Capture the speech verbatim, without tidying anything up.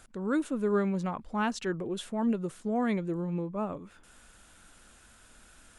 The roof of the room was not plastered, but was formed of the flooring of the room above.